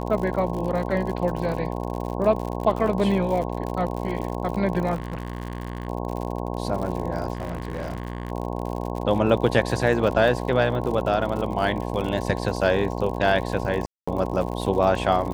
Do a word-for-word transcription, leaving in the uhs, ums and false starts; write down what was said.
रास्ता बेकाबू हो रहा है, कहीं भी थोट जा रहे हैं। थोड़ा पकड़ बनी हो आपके आपके अपने दिमाग पर। समझ गया समझ गया। तो मतलब कुछ एक्सरसाइज बताया इसके बारे में? तो बता रहा मतलब माइंडफुलनेस एक्सरसाइज, तो क्या एक्सरसाइज मतलब सुबह शाम